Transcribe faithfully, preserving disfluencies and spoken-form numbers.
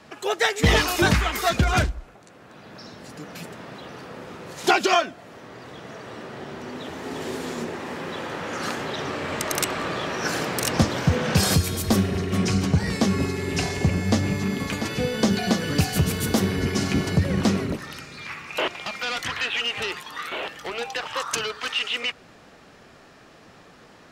Condamné! Ta gueule! Ta gueule! Appel à toutes les unités. On intercepte le petit Jimmy.